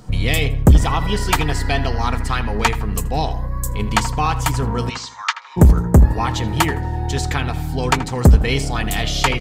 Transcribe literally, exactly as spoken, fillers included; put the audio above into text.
N B A, he's obviously going to spend a lot of time away from the ball. In these spots, he's a really smart mover. Watch him here, just kind of floating towards the baseline as Shai